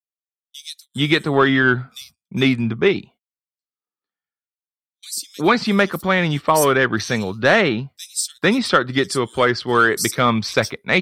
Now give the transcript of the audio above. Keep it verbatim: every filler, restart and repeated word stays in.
you get to where you're needing to be. Once you make a plan and you follow it every single day, then you start to get to a place where it becomes second nature.